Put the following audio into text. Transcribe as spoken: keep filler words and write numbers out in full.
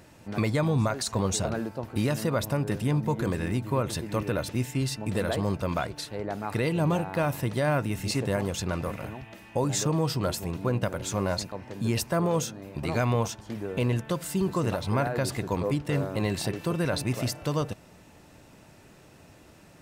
Me llamo Max Comensal y hace bastante tiempo que me dedico al sector de las bicis y de las mountain bikes. Creé la marca hace ya diecisiete años en Andorra. Hoy somos unas cincuenta personas y estamos, digamos, en el top cinco de las marcas que compiten en el sector de las bicis todo